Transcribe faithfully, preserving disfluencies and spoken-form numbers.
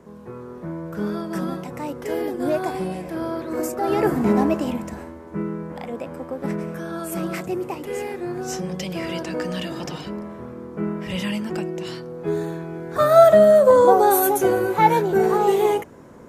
この高い塔の上から星の夜を眺めていると、まるでここが最果てみたいでしょ。その手に触れたくなるほど触れられなかった。もうすぐ春に帰る。